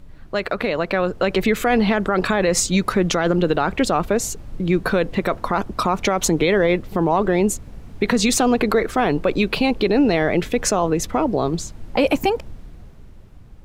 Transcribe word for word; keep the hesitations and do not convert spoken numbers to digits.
Like, okay, like I was like, if your friend had bronchitis, you could drive them to the doctor's office. You could pick up cough drops and Gatorade from Walgreens because you sound like a great friend, but you can't get in there and fix all these problems. I, I think